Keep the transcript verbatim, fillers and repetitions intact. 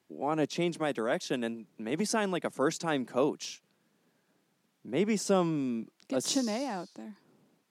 want to change my direction and maybe sign like a first-time coach. Maybe some... Get Chennai out there.